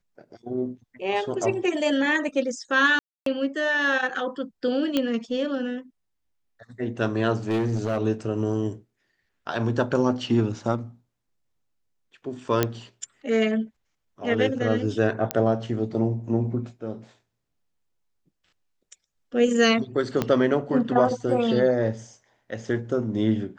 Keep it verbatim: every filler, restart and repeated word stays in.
Eu É, não sou- consigo entender nada que eles falam, tem muita autotune naquilo, né? E também, às vezes, a letra não é muito apelativa, sabe? Tipo funk. É, A é letra, às vezes, verdade. é apelativa, então não, não curto tanto. Pois é. Uma coisa que eu também não curto Então, bastante assim, é, é sertanejo.